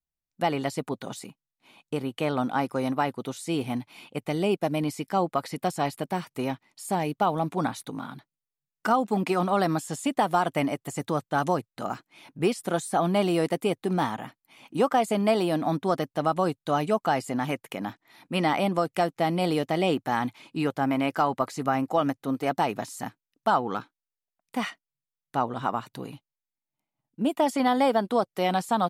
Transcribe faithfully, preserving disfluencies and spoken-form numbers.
Välillä se putosi. Eri kellonaikojen vaikutus siihen, että leipä menisi kaupaksi tasaista tahtia, sai Paulan punastumaan. Kaupunki on olemassa sitä varten, että se tuottaa voittoa. Bistrossa on neliöitä tietty määrä. Jokaisen neliön on tuotettava voittoa jokaisena hetkenä. Minä en voi käyttää neliötä leipään, jota menee kaupaksi vain kolme tuntia päivässä. Paula. Täh? Paula havahtui. Mitä sinä leivän tuottajana sanot